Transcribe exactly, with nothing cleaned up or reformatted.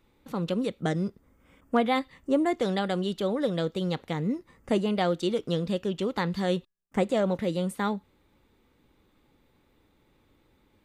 phòng chống dịch bệnh. Ngoài ra, nhóm đối tượng lao động di trú lần đầu tiên nhập cảnh, thời gian đầu chỉ được nhận thẻ cư trú tạm thời, phải chờ một thời gian sau.